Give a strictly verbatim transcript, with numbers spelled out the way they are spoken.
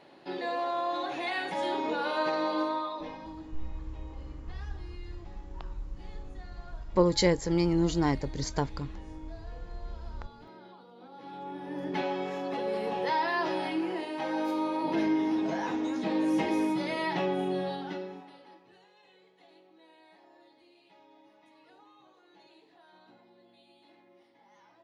No hands to hold. Получается, мне не нужна эта приставка.